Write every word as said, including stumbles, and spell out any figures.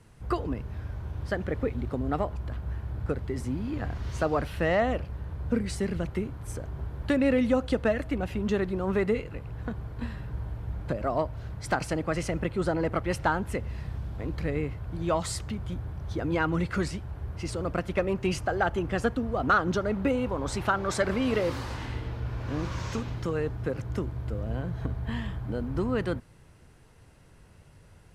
Come? Sempre quelli come una volta. Cortesia, savoir-faire, riservatezza, tenere gli occhi aperti ma fingere di non vedere. Però starsene quasi sempre chiusa nelle proprie stanze, mentre gli ospiti, chiamiamoli così, si sono praticamente installati in casa tua, mangiano e bevono, si fanno servire. Tutto e per tutto, eh? Da due do...